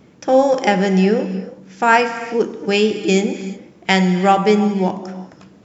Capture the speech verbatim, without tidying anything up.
Toh Avenue five Footway Inn and Robin Walk